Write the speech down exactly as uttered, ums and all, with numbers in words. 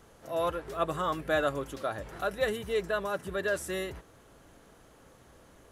और अबहाम पैदा हो चुका है। अदलिया ही के इक़दामात की वजह से